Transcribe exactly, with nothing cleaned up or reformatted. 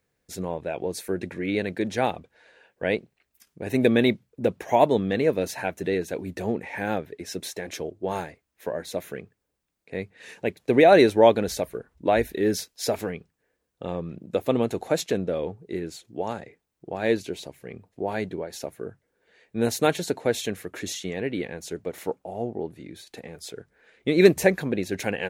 and all of that. Well, it's for a degree and a good job, right? I think the many the problem many of us have today is that we don't have a substantial why for our suffering. Okay, like the reality is we're all going to suffer. Life is suffering. Um, the fundamental question, though, is why? Why is there suffering? Why do I suffer? And that's not just a question for Christianity to answer, but for all worldviews to answer. You know, even tech companies are trying to